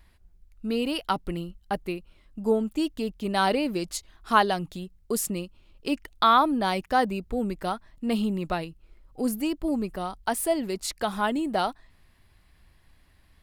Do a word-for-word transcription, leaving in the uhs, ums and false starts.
ਮੇਰੇ ਆਪਣੇ ਅਤੇ ਗੋਮਤੀ ਕੇ ਕਿਨਾਰੇ ਵਿੱਚ, ਹਾਲਾਂਕਿ, ਉਸਨੇ ਇੱਕ ਆਮ ਨਾਇਕਾ ਦੀ ਭੂਮਿਕਾ ਨਹੀਂ ਨਿਭਾਈ, ਉਸਦੀ ਭੂਮਿਕਾ ਅਸਲ ਵਿੱਚ ਕਹਾਣੀ ਦਾ